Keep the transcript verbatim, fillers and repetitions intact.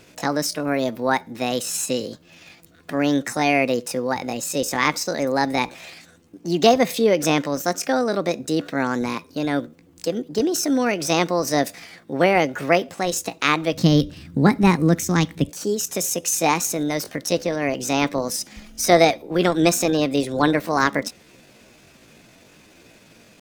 Tell the story of what they see. Bring clarity to what they see. So I absolutely love that. You gave a few examples. Let's go a little bit deeper on that. You know, give, give me some more examples of where a great place to advocate, what that looks like, the keys to success in those particular examples, so that we don't miss any of these wonderful opportunities.